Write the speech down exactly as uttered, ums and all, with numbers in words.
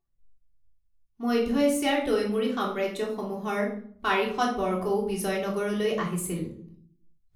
মধ্য এছিয়াৰ তৈমুৰি সাম্ৰাজ্যসমূহৰ পাৰিষদবৰ্গও বিজয়নগৰলৈ আহিছিল।